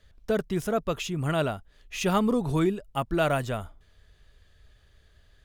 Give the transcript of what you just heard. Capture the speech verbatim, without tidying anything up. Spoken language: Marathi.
तर तिसरा पक्षी म्हणाला, शहामृग होईल आपला राजा.